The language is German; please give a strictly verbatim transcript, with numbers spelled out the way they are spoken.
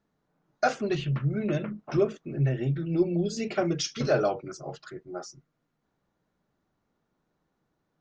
Öffentliche Bühnen durften in der Regel nur Musiker mit Spielerlaubnis auftreten lassen.